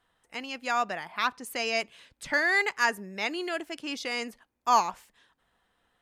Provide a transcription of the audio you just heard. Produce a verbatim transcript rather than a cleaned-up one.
any of y'all, but I have to say it. Turn as many notifications off